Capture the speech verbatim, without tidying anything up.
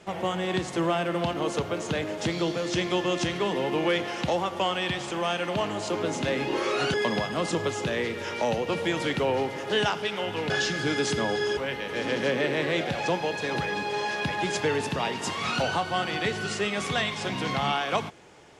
How fun it is to ride on a one-horse open sleigh. Jingle bells, jingle bells, jingle all the way. Oh, how fun it is to ride on a one-horse open sleigh. On a one-horse open sleigh, all the fields we go, laughing all the rushing through the snow. Hey, bells on bobtail ring, making spirits bright. Oh, how fun it is to sing a sleighing song tonight. Oh.